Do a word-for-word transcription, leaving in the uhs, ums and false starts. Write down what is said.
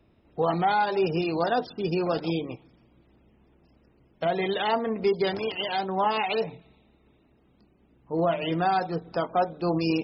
وماله ونفسه ودينه، بل الأمن بجميع أنواعه هو عماد التقدم